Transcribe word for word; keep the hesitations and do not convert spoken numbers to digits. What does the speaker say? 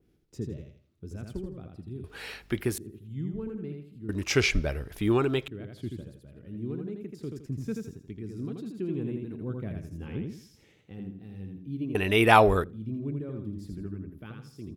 today, because that's what we're about to do. Because if you want to make your nutrition better, if you want to make your exercise better, and you want to make it so it's consistent, because as much as doing an eight-minute workout is nice, and, and eating in an eight-hour eating window, doing some intermittent fasting,